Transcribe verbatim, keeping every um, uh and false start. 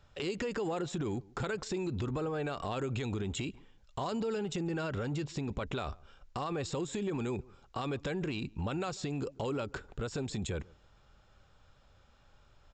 ఏకైక వారసుడు ఖరక్ సింగ్ దుర్బలమైన ఆరోగ్యం గురించి ఆందోళన చెందిన రంజిత్ సింగ్ పట్ల ఆమె సౌశీల్యమును ఆమె తండ్రి మన్నా సింగ్ ఔలఖ్ ప్రశంసించారు.